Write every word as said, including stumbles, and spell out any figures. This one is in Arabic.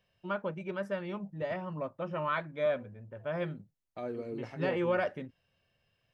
معاك وتيجي مثلا يوم تلاقيها ملطشه معاك جامد، انت فاهم؟ ايوه ايوه، دي مش حقيقه لاقي فعلا. ورق تنشره.